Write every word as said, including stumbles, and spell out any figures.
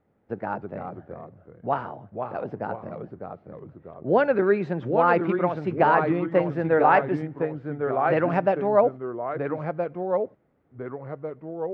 The God thing. God thing. Wow. wow, that was a God wow. thing. That was a God thing. That was a God One thing. of the reasons One why the people reasons don't see God doing things in their life is they don't have that door open. They don't have that door open. They don't have that door open.